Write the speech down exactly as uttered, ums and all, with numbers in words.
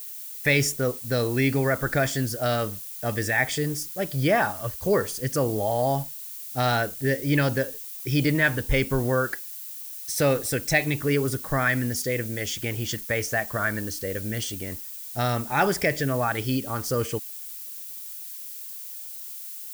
face the, the legal repercussions of, of his actions? Like, yeah, of course. It's a law. Uh, the, you know, the he didn't have the paperwork. So, so technically it was a crime in the state of Michigan. He should face that crime in the state of Michigan. Um, I was catching a lot of heat on social